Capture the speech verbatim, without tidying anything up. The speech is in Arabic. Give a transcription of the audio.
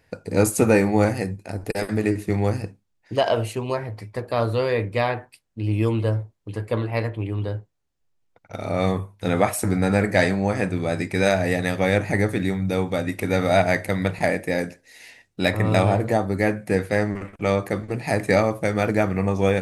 يا اسطى ده يوم واحد، هتعمل ايه في يوم واحد؟ لا مش يوم واحد، تتك على زرار يرجعك لليوم ده وانت تكمل حياتك من اليوم ده. اه انا بحسب ان انا ارجع يوم واحد وبعد كده يعني اغير حاجة في اليوم ده وبعد كده بقى اكمل حياتي عادي. لكن لو اه. هرجع بجد فاهم، لو اكمل حياتي اه فاهم ارجع من وانا صغير